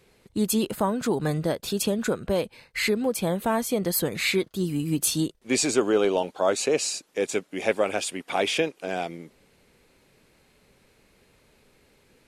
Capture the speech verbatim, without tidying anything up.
以及房主们的提前准备，使目前发现的损失低于预期。This is a really long process. It's a, everyone has to be patient. Um,